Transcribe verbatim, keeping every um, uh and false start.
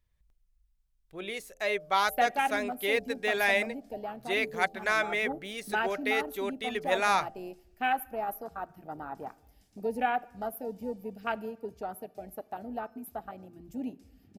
Police एहि बातक संकेत देलनि जे घटनामे बीस गोटे चोटिल भेलाह। खास प्रयासो हाथ धरवामां આવ્યા। ગુજરાત મત્સ્ય ઉદ્યોગ વિભાગે કુલ ચોસઠ પોઈન્ટ સત્તાણું લાખની સહાયની મંજૂરી